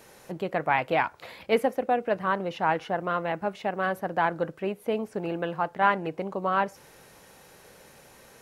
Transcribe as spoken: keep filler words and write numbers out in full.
करवाया गया। इस अवसर पर प्रधान विशाल शर्मा, वैभव शर्मा, सरदार गुरप्रीत सिंह, सुनील मल्होत्रा, नितिन कुमार,